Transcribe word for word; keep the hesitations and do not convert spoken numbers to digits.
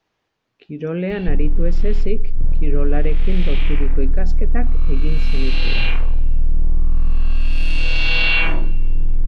Kirolean aritu ez ezik, kirolarekin loturiko ikasketak egin zenituen.